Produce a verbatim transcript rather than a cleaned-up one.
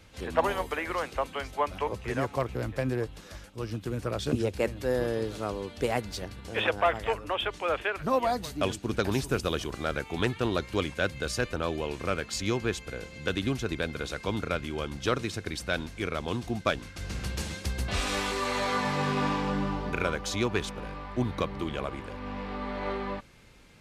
S'està poniendo en peligro en tanto en cuanto... El primer acord que vam prendre l'Ajuntament de Terrassa... I aquest és el peatge. Ese pacto no se puede hacer... No vaig dir... Els protagonistes de la jornada comenten l'actualitat de set a nou al Redacció Vespre, de dilluns a divendres a Com Ràdio amb Jordi Sacristán i Ramon Company. Redacció Vespre, un cop d'ull a la vida.